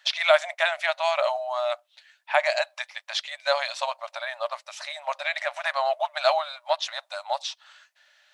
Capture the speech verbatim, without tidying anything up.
التشكيل اللي عايزين نتكلم فيها طاهر او حاجه ادت للتشكيل ده وهي اصابه مارتينيلي النهارده في التسخين. مارتينيلي كان المفروض يبقى موجود من اول الماتش، بيبدا الماتش